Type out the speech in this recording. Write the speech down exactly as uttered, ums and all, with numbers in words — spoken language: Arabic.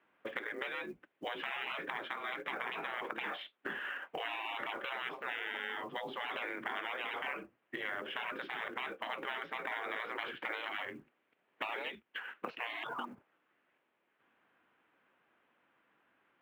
في الإمبيدد وشغلت عشان نفتح لحد ما فتحش، وبعد كده عرفنا فولكس واجن في ألمانيا مثلا في شهر تسعة اللي فات، فقلت بقى مصدق أنا لازم أشوف تاني حاجة فاهمني؟ بس